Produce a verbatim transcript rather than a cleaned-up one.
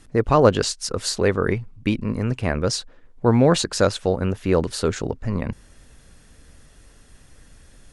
The apologists of slavery, beaten in the canvas, were more successful in the field of social opinion.